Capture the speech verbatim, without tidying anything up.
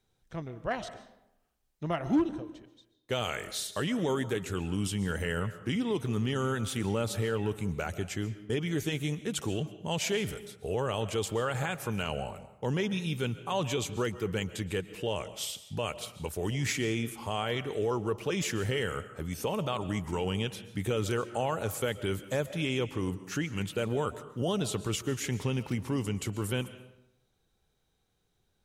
come to Nebraska, no matter who the coach is. Guys, are you worried that you're losing your hair? Do you look in the mirror and see less hair looking back at you? Maybe you're thinking, it's cool, I'll shave it. Or I'll just wear a hat from now on. Or maybe even, I'll just break the bank to get plugs. But before you shave, hide, or replace your hair, have you thought about regrowing it? Because there are effective F D A-approved treatments that work. One is a prescription clinically proven to prevent